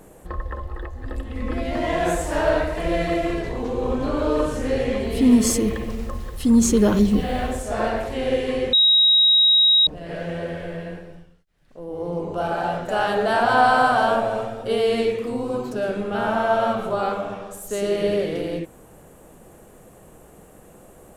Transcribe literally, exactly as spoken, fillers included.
Finissez, finissez d'arriver. Ô Batala, écoute ma voix, c'est